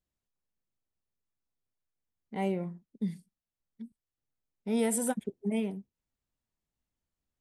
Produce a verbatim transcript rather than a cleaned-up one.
ايوه. هي اساسا فلسطينيه.